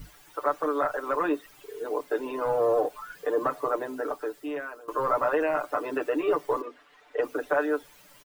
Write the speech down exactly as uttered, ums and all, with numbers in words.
rato en la, en la provincia. Hemos tenido, en el marco también de la ofensiva, en el robo de la madera, también detenidos con empresarios